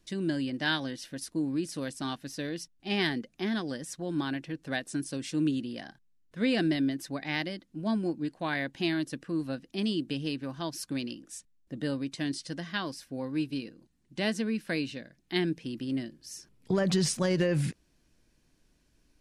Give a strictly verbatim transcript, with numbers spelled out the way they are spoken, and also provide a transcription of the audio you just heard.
two million dollars for school resource officers, and analysts will monitor threats on social media. Three amendments were added. One would require parents approve of any behavioral health screenings. The bill returns to the House for review. Desiree Frazier, M P B News. Legislative